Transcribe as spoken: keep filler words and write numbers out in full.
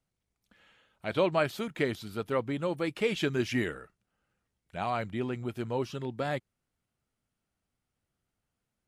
I told my suitcases that there'll be no vacation this year. Now I'm dealing with emotional baggage.